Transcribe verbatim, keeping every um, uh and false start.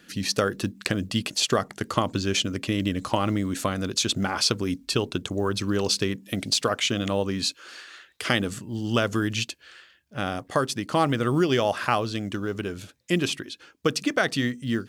If you start to kind of deconstruct the composition of the Canadian economy, we find that it's just massively tilted towards real estate and construction and all these kind of leveraged uh, parts of the economy that are really all housing derivative industries. But to get back to your, your